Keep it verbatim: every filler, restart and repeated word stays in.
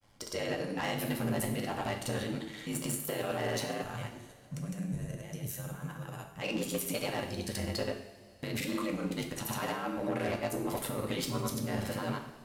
Der, eine von seinen Mitarbeiterinnen ist, ist äh, oder und dann äh, die Firma, aber eigentlich ist der, der die Dritte im Spiel und nicht bezahlt haben oder er so oft vor Gericht muss mit der Firma.